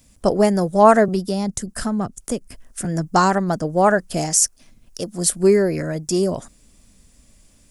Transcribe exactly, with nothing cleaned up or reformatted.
But when the water began to come up thick from the bottom of the water cask, it was wearier a deal.